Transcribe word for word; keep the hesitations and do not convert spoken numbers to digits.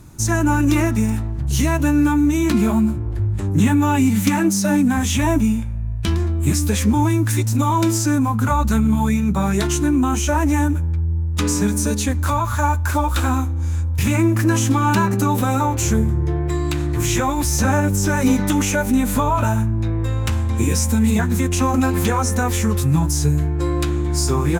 Na niebie, jeden na milion. Nie ma ich więcej na ziemi. Jesteś moim kwitnącym ogrodem, moim bajecznym marzeniem. Serce cię kocha, kocha. Piękne szmaragdowe oczy. Wziął serce i duszę w niewolę. Jestem jak wieczorna gwiazda wśród nocy. Zoria